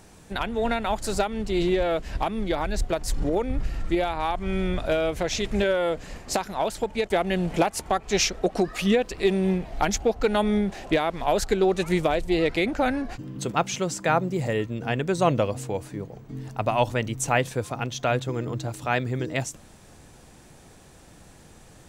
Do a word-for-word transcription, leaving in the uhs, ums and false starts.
Anwohnern auch zusammen, die hier am Johannesplatz wohnen. Wir haben äh, verschiedene Sachen ausprobiert. Wir haben den Platz praktisch okkupiert, in Anspruch genommen. Wir haben ausgelotet, wie weit wir hier gehen können. Zum Abschluss gaben die Helden eine besondere Vorführung. Aber auch wenn die Zeit für Veranstaltungen unter freiem Himmel erst